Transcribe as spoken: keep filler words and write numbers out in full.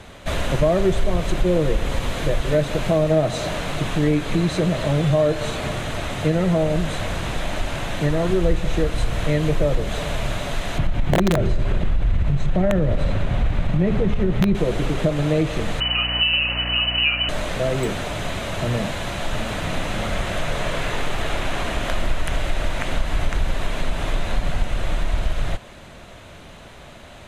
of our responsibility that rests upon us to create peace in our own hearts, in our homes, in our relationships, and with others. Lead us, inspire us, make us your people to become a nation by you. Amen.